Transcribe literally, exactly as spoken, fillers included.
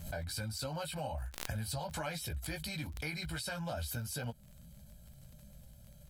and so much more. And it's all priced at fifty to eighty percent less than similar.